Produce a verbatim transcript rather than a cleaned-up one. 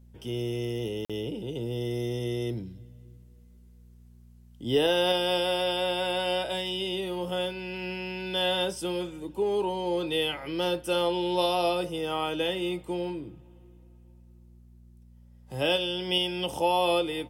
يا أيها الناس اذكروا نعمة الله عليكم هل من خالق